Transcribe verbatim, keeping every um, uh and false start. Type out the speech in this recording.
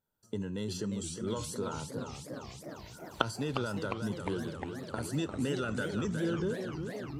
Indonesië moet loslaten. Als Nederland dat niet wilde, als Nederland dat niet wilde,